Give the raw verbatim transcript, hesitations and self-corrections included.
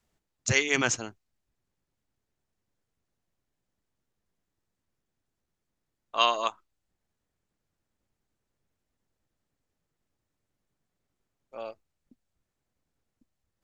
زي ايه مثلا؟ اه اه اه